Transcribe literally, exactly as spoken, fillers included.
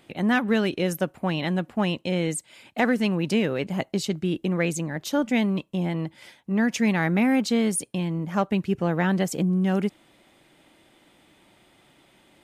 And that really is the point. And the point is everything we do, it, it should be in raising our children, in nurturing our marriages, in helping people around us, in noticing.